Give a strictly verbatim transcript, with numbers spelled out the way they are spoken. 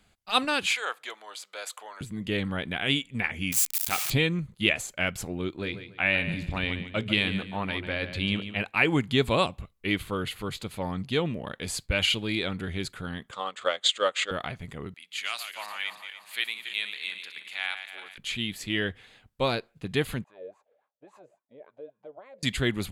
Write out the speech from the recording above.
I'm not sure if Gilmore's the best corners in the game right now. He, now, he's top ten. Yes, absolutely. And he's playing, again, on a bad team. And I would give up a first for Stephon Gilmore, especially under his current contract structure. I think I would be just fine fitting him into the cap for the Chiefs here. But the difference is, this is, the, the Ramsey trade was